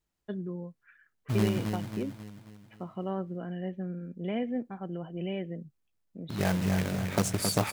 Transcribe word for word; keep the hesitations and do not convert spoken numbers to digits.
له وفي دنيا تعقيد. فخلاص بقى انا لازم لازم اقعد لوحدي، لازم، مش يعني يعني حاسس صح